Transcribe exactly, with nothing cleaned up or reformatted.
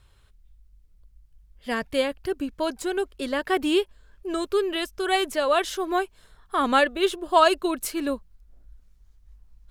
রাতে একটা বিপজ্জনক এলাকা দিয়ে নতুন রেস্তোরাঁয় যাওয়ার সময় আমার বেশ ভয় করছিল।